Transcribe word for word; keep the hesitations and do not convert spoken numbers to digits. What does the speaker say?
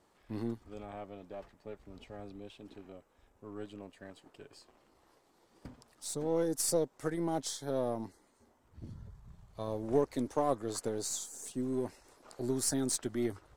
Mm-hmm. Then I have an adapter plate from the transmission to the original transfer case. So it's uh, pretty much um, a work in progress. There's few loose ends to be